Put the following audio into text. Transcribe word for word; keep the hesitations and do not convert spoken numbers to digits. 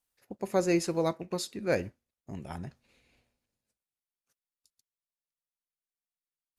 Se for pra fazer isso, eu vou lá pro Passo de Velho. Não dá, né?